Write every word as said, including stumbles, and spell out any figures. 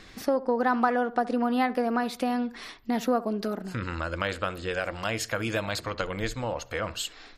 co gran valor patrimonial que ademais ten na súa contorno. Ademais, van lle dar máis cabida, máis protagonismo aos peóns.